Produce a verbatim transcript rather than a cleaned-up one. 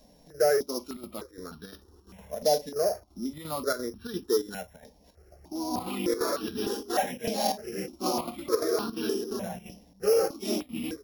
時代とするときまで、私の右の座についていなさい。